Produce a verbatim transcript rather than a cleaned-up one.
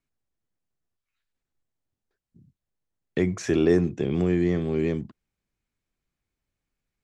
Excelente, muy bien, muy bien.